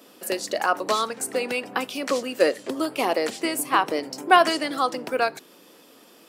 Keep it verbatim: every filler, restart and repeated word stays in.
Message to Applebaum exclaiming, "I can't believe it. Look at it. This happened," rather than halting production.